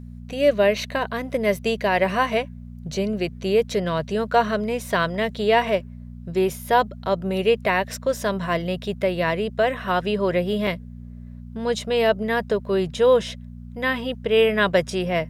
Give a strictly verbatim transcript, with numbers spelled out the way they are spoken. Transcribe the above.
वित्तीय वर्ष का अंत नज़दीक आ रहा है, जिन वित्तीय चुनौतियों का हमने सामना किया है, वे सब अब मेरे टैक्स को संभालने की तैयारी पर हावी हो रही हैं। मुझ में अब न तो कोई जोश न ही प्रेरणा बची है।